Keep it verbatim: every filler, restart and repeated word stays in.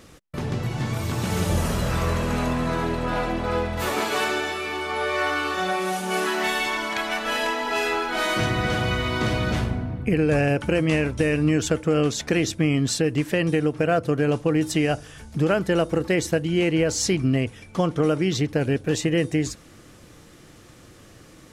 Il premier del New South Wales, Chris Minns, difende l'operato della polizia durante la protesta di ieri a Sydney contro la visita del presidente israeliano